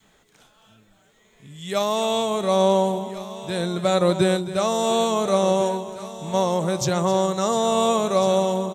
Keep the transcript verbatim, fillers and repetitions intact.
یارا دلبر و دلدارا ماه جهانارا